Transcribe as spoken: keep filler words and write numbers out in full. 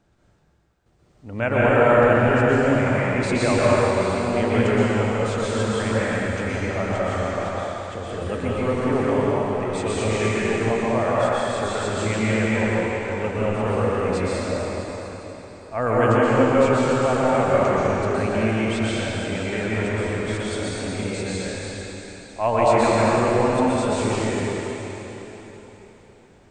No matter what our opinions are doing, A C Delta, the original service brand, J D Cars. So if you're looking for a fuel pump, the Associated Fuel Pump Parts services G M vehicle, look no further than A C Delta. Our original service product is ninety-eight percent, G M vehicles produce eighty-six. All A C Delta